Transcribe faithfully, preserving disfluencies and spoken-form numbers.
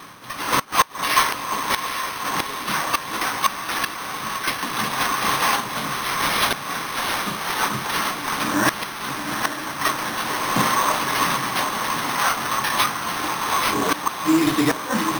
These together.